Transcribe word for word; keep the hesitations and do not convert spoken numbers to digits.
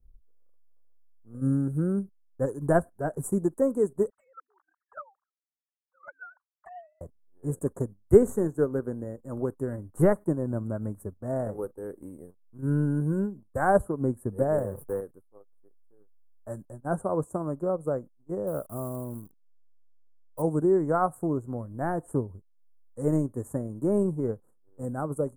Mm-hmm. That that's that. See, the thing is, that it's the conditions they're living in and what they're injecting in them that makes it bad. And what they're eating. Mm-hmm. That's what makes it bad. bad and and that's why I was telling the girl, I was like, yeah, um, over there, y'all food is more natural. It ain't the same game here. And I was like,